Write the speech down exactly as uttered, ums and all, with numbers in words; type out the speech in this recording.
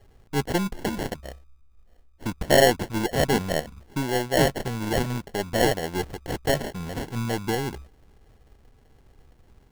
Within he called the other men who were watching ready for battle with a professional in mobility.